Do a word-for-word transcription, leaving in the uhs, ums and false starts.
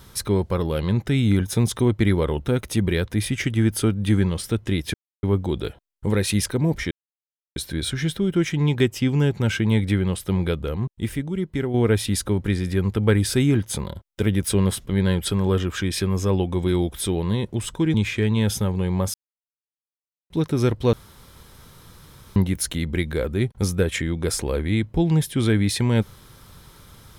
парламента и Ельцинского переворота октября тысяча девятьсот девяносто третьего года. В российском обществе существует очень негативное отношение к девяностым годам и фигуре первого российского президента Бориса Ельцина. Традиционно вспоминаются наложившиеся на залоговые аукционы ускоренное нищание основной массы платы зарплат, бандитские бригады, сдача Югославии, полностью зависимые от